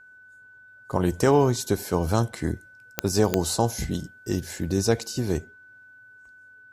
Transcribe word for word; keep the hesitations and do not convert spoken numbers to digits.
Quand les terroristes furent vaincus, Zero s'enfuit et fut désactivé.